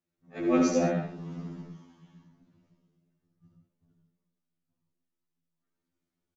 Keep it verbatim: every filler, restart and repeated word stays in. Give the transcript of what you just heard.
Like what's that?